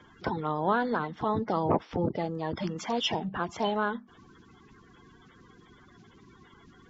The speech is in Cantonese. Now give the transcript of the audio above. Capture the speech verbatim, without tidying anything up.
銅鑼灣蘭芳道附近有停車場泊車嗎？